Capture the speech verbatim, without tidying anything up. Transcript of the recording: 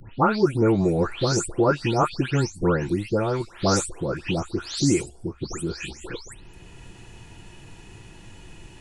I would no more sign a pledge not to drink brandy than I would sign a pledge not to steal, was the position he took.